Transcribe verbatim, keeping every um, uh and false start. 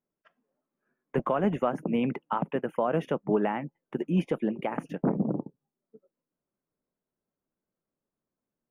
The college was named after the Forest of Bowland to the east of Lancaster.